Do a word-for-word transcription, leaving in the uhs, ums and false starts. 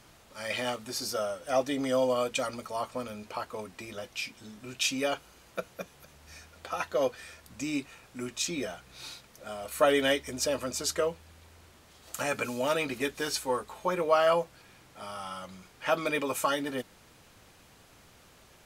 I have, this is uh, Al Di Meola, John McLaughlin, and Paco de Lucia. Paco de Lucia. Uh, Friday Night in San Francisco. I have been wanting to get this for quite a while. Um, haven't been able to find it in